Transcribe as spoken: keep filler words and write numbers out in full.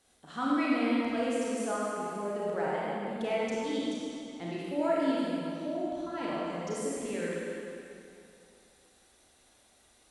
The hungry man placed himself before the bread and began to eat, and before evening the whole pile had disappeared.